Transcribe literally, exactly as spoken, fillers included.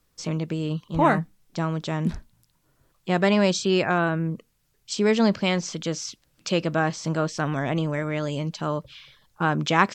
soon to be, you Poor. know, done with Jen. Yeah, but anyway, she um she originally plans to just take a bus and go somewhere, anywhere really, until um Jack